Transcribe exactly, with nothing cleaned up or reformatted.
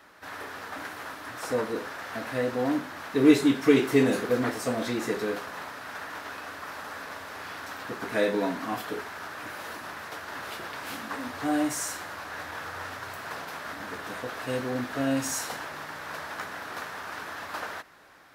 So the okay bone. The reason you pre-tin it because it makes it so much easier to put the cable on after in place. Get the hot cable in place.